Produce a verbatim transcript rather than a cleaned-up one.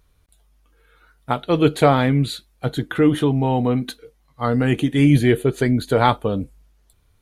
At other times, at a crucial moment, I make it easier for things to happen.